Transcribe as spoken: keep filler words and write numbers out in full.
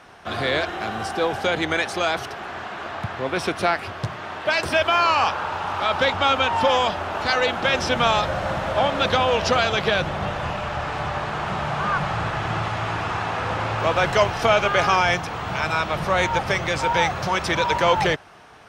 Here, and there's still thirty minutes left. Well, this attack... Benzema! A big moment for Karim Benzema on the goal trail again. Well, they've gone further behind, and I'm afraid the fingers are being pointed at the goalkeeper.